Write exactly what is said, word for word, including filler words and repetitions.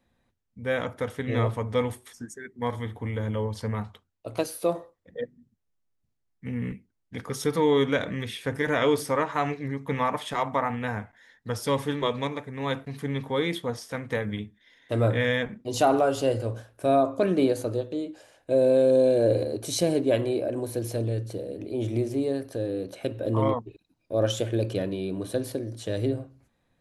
ده اكتر فيلم ايوه. افضله في سلسلة مارفل كلها لو سمعته. قصته. مم. قصته لا مش فاكرها أوي الصراحة، ممكن يمكن ما أعرفش أعبر عنها. بس هو فيلم أضمن لك إن هو هيكون فيلم كويس وهستمتع بيه. تمام. آه، إن شاء الله نشاهده. فقل لي يا صديقي، أه تشاهد يعني المسلسلات الإنجليزية؟ ت- تحب أنني آه أرشح لك يعني مسلسل تشاهده؟